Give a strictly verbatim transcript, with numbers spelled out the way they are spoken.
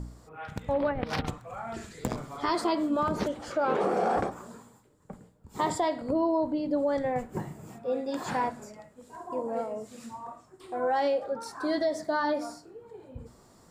Oh wait. Hashtag monster truck. Hashtag who will be the winner in the chat below. Alright, let's do this, guys.